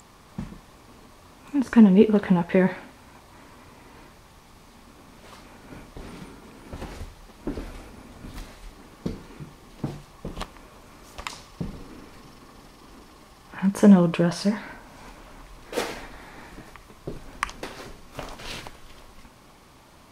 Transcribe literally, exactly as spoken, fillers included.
It's kind of neat looking up here. That's an old dresser.